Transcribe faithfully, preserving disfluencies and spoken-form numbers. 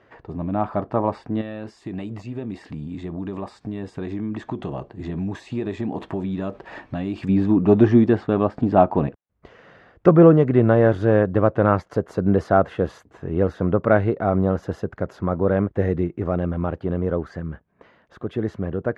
To znamená, charta vlastně si nejdříve myslí, že bude vlastně s režimem diskutovat, že musí režim odpovídat na jejich výzvu dodržujte své vlastní zákony. To bylo někdy na jaře devatenáct set sedmdesát šest. Jel jsem do Prahy a měl se setkat s magorem, tehdy Ivanem Martinem Jirousem. Skočili jsme do taxi